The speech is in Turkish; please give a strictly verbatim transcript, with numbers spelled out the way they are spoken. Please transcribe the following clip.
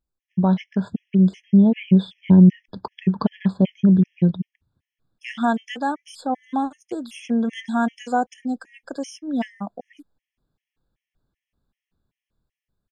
Başkasının bilgisini niye yapıyorsun? Yani bu kadar sevdiğini bilmiyordum. Yani neden bir şey olmaz diye düşündüm. Yani zaten yakın arkadaşım ya. O